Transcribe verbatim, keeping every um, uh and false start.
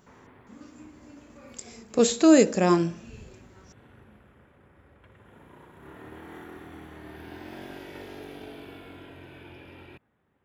пустой экран